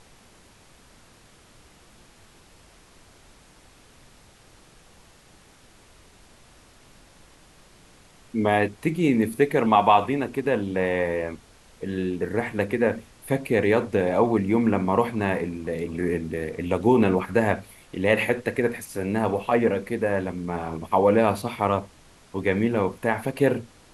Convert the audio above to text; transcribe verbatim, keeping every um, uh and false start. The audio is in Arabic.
ما تيجي نفتكر مع بعضينا كده ال- ال- الرحلة كده. فاكر رياض أول يوم لما رحنا ال- ال- ال- اللاجونة لوحدها، اللي هي الحتة كده تحس إنها بحيرة كده لما حواليها صحراء وجميلة وبتاع، فاكر؟